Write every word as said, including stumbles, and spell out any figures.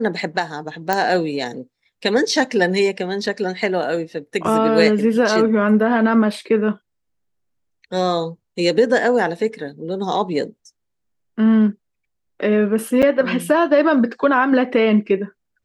انا بحبها بحبها قوي يعني. كمان شكلا، هي كمان شكلا حلوة قوي فبتجذب اه الواحد لذيذة بتشد. قوي وعندها نمش كده. اه هي بيضة قوي على فكرة ولونها ابيض. امم آه، بس هي ده مم. بحسها دايما بتكون عاملة تان كده.